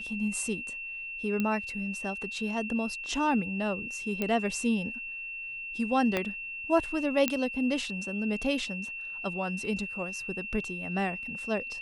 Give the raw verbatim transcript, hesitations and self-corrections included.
in his seat, he remarked to himself that she had the most charming nose he had ever seen. He wondered what were the regular conditions and limitations of one's intercourse with a pretty American flirt.